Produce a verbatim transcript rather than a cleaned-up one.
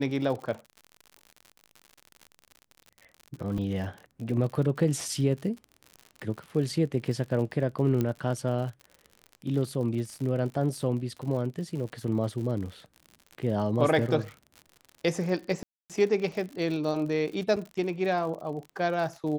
que irla a buscar. No, ni idea. Yo me acuerdo que el siete, creo que fue el siete, que sacaron que era como en una casa y los zombies no eran tan zombies como antes, sino que son más humanos. Que daba más Correcto. terror. Ese es el ese siete que es el, el donde Ethan tiene que ir a, a buscar a su